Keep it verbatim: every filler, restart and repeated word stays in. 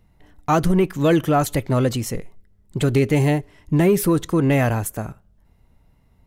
आधुनिक world class technology से, जो देते हैं नई सोच को नया रास्ता।